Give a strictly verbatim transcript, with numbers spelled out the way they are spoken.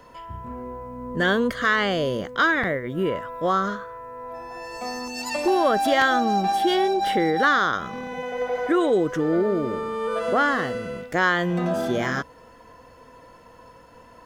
能开二月花。过江千尺浪，入竹万竿斜。